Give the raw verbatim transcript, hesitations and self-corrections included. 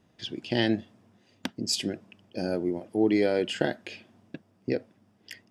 because we can. Instrument, uh, we want audio track. Yep.